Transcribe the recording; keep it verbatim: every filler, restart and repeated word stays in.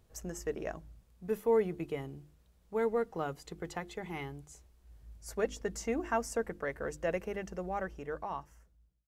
in this video. Before you begin, wear work gloves to protect your hands. Switch the two house circuit breakers dedicated to the water heater off.